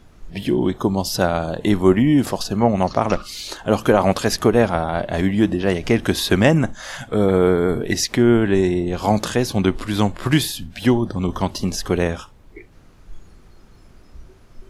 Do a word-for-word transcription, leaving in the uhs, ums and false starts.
bio et comment ça évolue, forcément on en parle alors que la rentrée scolaire a, a eu lieu déjà il y a quelques semaines. Euh, est-ce que les rentrées sont de plus en plus bio dans nos cantines scolaires ?